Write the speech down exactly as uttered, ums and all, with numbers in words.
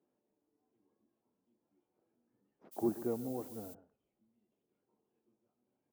Сколько можно?